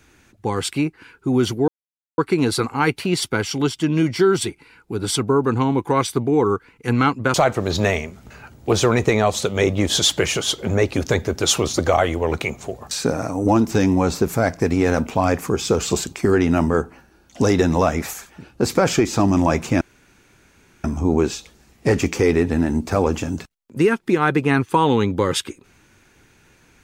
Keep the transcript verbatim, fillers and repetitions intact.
Barsky, who was wor- working as an I T specialist in New Jersey with a suburban home across the border in Mount Bethel. Aside from his name, was there anything else that made you suspicious and make you think that this was the guy you were looking for? Uh, one thing was the fact that he had applied for a Social Security number late in life, especially someone like him who was educated and intelligent. The F B I began following Barsky.